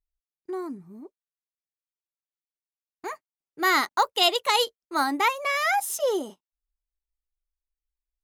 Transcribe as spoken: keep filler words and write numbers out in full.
なの？ん？まあ、オッケー理解。問題なーし。